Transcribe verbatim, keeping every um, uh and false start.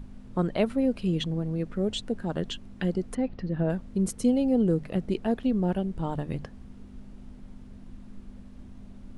On every occasion when we approached the cottage, I detected her in stealing a look at the ugly modern part of it.